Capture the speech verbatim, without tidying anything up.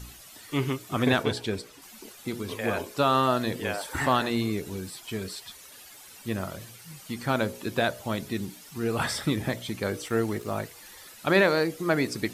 Mm-hmm. I mean, that was just, it was yeah. well done. It yeah. was funny. It was just, you know, you kind of at that point didn't realize you'd actually go through with like, I mean, it, maybe it's a bit